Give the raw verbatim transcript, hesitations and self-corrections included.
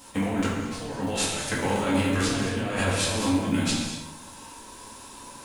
The horrible spectacle that he presented, I have seldom witnessed.